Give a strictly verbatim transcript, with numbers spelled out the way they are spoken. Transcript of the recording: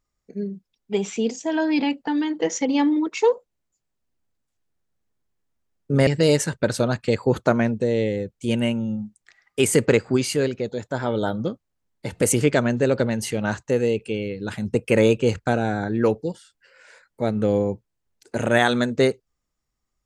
¿Decírselo directamente sería mucho? Me es de esas personas que justamente tienen ese prejuicio del que tú estás hablando, específicamente lo que mencionaste de que la gente cree que es para locos, cuando realmente